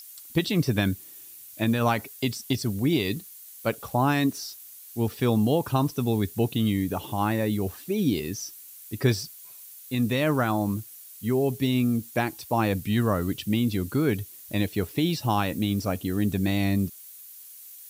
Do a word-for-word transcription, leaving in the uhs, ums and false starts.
pitching to them, and they're like, it's it's weird, but clients will feel more comfortable with booking you the higher your fee is, because in their realm, you're being backed by a bureau, which means you're good. And if your fee's high, it means like you're in demand.